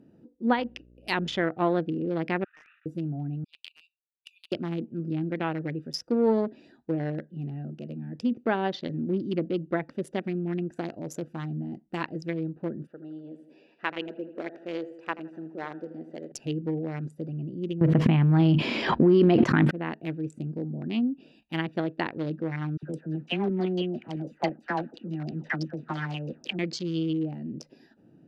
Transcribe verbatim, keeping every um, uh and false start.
Like I'm sure all of you, like I have a busy morning. Get my younger daughter ready for school. We're, you know, getting our teeth brushed, and we eat a big breakfast every morning because I also find that that is very important for me is having a big breakfast, having some groundedness at a table where I'm sitting and eating with the family. We make time for that every single morning, and I feel like that really grounds us in the family, and it sets up, you know, in terms of my energy and